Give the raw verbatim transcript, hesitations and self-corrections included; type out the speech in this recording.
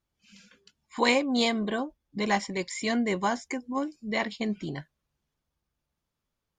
Fue miembro de la Selección de básquetbol de Argentina.